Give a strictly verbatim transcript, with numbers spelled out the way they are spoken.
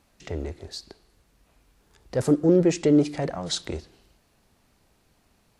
ist, der von Unbeständigkeit ausgeht.